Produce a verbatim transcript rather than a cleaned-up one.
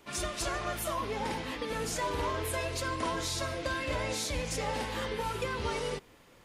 就这么走远，留下我在这陌生的人世界，我也为